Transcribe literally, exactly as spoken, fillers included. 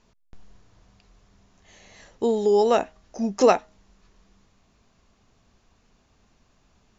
lola кукла